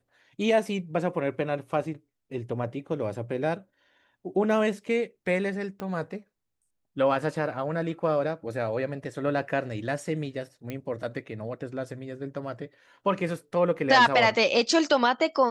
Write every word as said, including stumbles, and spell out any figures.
Y así vas a poner pelar fácil el tomatico, lo vas a pelar. U- Una vez que peles el tomate, lo vas a echar a una licuadora, o sea, obviamente solo la carne y las semillas, muy importante que no botes las semillas del tomate, porque eso es todo lo que O le da el sea, sabor. espérate, echo el tomate con